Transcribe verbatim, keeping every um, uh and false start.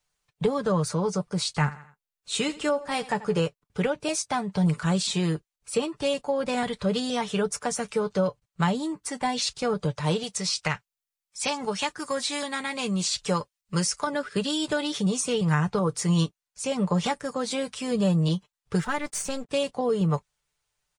領土を相続した。宗教改革でプロテスタントに改宗、先帝公である鳥居や広司教とマインツ大司教と対立した。せんごひゃくごじゅうななねんに死去、息子のフリードリヒにせいが後を継ぎ、せんごひゃくごじゅうきゅうねんにプファルツ先帝公位も